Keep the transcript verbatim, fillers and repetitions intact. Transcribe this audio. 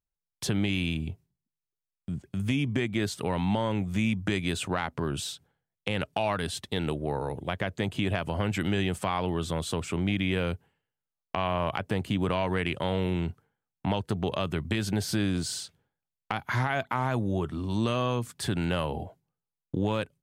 to me, the biggest or among the biggest rappers and artists in the world. Like, I think he'd have one hundred million followers on social media. Uh, I think he would already own multiple other businesses. I, I, I would love to know what